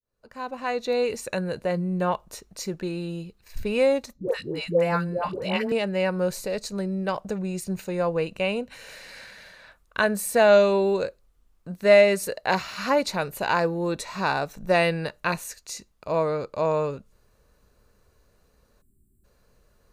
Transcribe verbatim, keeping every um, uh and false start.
carbohydrates and that they're not to be feared, that they, they are not the enemy, and they are most certainly not the reason for your weight gain. And so there's a high chance that I would have then asked or or